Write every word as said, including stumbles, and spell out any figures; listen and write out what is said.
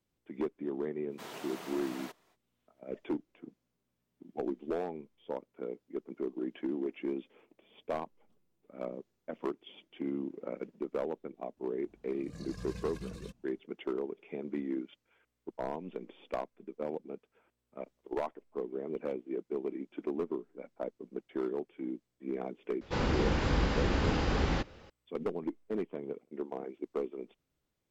to get the Iranians to agree uh, to, to what we've long sought to get them to agree to, which is to stop uh, efforts to uh, develop and operate a nuclear program that creates material that can be used for bombs, and to stop the development uh, of a rocket program that has the ability to deliver that type of material to the United States. So I don't want to do anything that undermines the President's